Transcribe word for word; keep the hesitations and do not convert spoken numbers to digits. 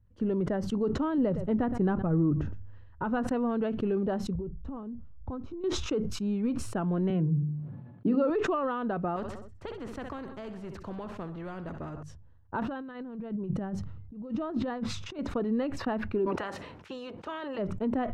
kilometers, you go turn left, enter Tinapa Road. After seven hundred kilometers, you go turn, continue straight till you reach Samonen. You go reach one roundabout, take the second exit, come out from the roundabout. After nine hundred meters, you go just drive straight for the next five kilometers till you turn left, enter